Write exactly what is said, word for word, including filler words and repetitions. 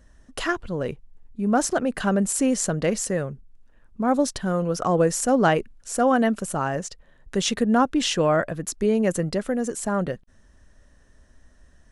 Capitally. You must let me come and see some day soon. Marvel's tone was always so light, so unemphasized, that she could not be sure of its being as indifferent as it sounded.